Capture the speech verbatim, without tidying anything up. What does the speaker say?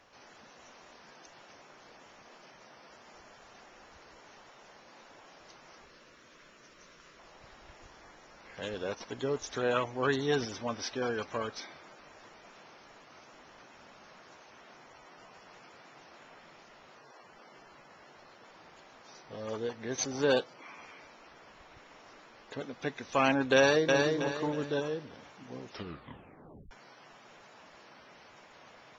Hey, that's the goat's trail. Where he is is one of the scarier parts. So this is it. Couldn't have picked a finer day, day, a cooler day. Well, too.